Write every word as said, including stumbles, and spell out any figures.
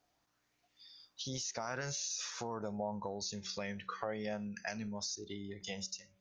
His guidance for the Mongols inflamed Korean animosity against him.